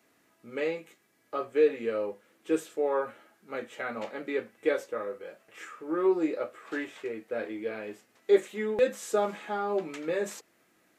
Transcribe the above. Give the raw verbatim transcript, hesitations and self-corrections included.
make a video just for my channel and be a guest star of it. Truly appreciate that, you guys. If you did somehow miss